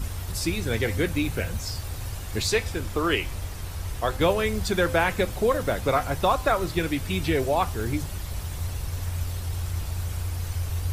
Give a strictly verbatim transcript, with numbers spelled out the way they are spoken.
season. They get a good defense. They're six and three. Are going to their backup quarterback, but I, I thought that was going to be P J Walker. He's